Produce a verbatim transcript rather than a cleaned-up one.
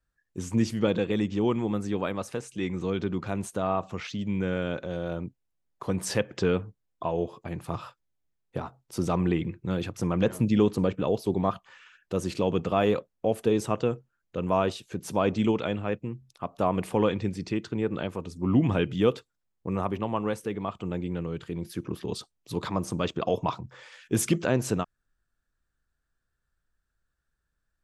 Es ist nicht wie bei der Religion, wo man sich auf irgendwas festlegen sollte. Du kannst da verschiedene äh, Konzepte auch einfach ja, zusammenlegen. Ne? Ich habe es in meinem letzten ja. Deload zum Beispiel auch so gemacht, dass ich glaube drei Off-Days hatte. Dann war ich für zwei Deload-Einheiten, habe da mit voller Intensität trainiert und einfach das Volumen halbiert. Und dann habe ich nochmal einen Rest-Day gemacht und dann ging der neue Trainingszyklus los. So kann man es zum Beispiel auch machen. Es gibt ein Szenario,